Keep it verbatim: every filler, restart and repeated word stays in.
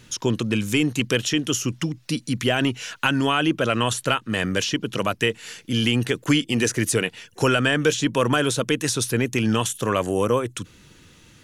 sconto del venti per cento su tutti i piani annuali per la nostra membership. Trovate il link qui in descrizione. Con la membership, ormai lo sapete, sostenete il nostro lavoro e tutto